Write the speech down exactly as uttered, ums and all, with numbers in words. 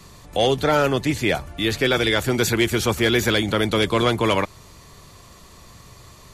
Otra noticia, y es que la Delegación de Servicios Sociales del Ayuntamiento de Córdoba, en colaboración